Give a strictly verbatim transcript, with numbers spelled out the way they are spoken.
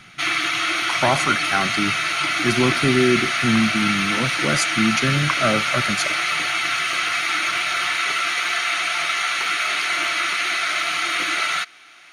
Crawford County is located in the Northwest region of Arkansas.